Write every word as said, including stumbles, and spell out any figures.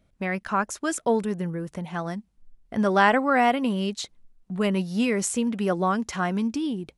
Mary Cox was older than Ruth and Helen, and the latter were at an age when a year seemed to be a long time indeed.